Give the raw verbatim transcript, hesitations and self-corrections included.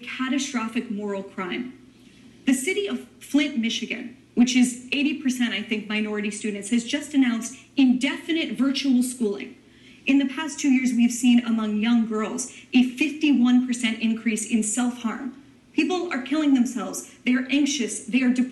catastrophic moral crime. The city of Flint, Michigan, which is eighty percent, I think, minority students, has just announced indefinite virtual schooling. In the past two years, we've seen among young girls a fifty-one percent increase in self-harm. People are killing themselves. They are anxious. They are depressed.